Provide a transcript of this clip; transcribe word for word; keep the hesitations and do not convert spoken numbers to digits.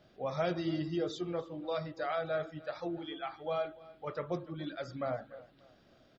وهذه هي سنة الله تعالى في تحول الأحوال وتبدل الأزمان.